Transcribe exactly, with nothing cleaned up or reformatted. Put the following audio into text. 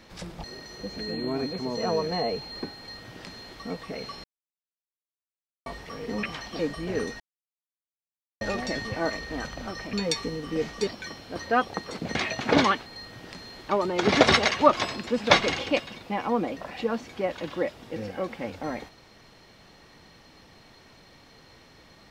This is, you want to come this is L M A. Okay. Okay, view. Okay, all right, now, okay. May seem to be a bit left up. Come on. L M A, just get, whoop, just don't get kicked. Now, L M A, just get a grip. It's yeah. Okay, all right.